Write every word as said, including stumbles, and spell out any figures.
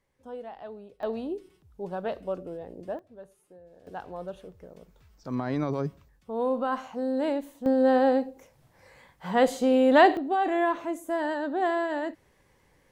طايره قوي قوي وغباء برضو يعني ده، بس لا ما اقدرش اقول كده برضو. سمعينا طيب. وبحلف لك هشيلك بره حسابات